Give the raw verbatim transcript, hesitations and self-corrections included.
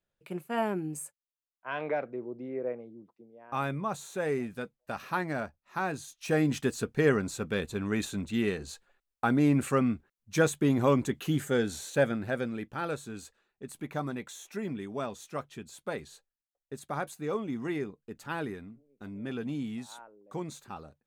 Confirms. Hangar, devo dire, negli ultimi anni. I must say that the hangar has changed its appearance a bit in recent years. I mean, from just being home to Kiefer's seven heavenly palaces, it's become an extremely well-structured space. It's perhaps the only real Italian and Milanese Kunsthalle